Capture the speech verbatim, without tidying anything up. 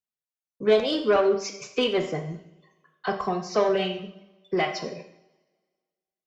Rennie wrote Stevenson a consoling letter.